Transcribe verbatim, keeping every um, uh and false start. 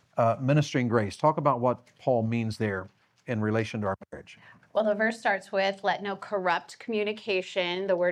uh, ministering grace. Talk about what Paul means there in relation to our marriage. Well, the verse starts with, let no corrupt communication, the word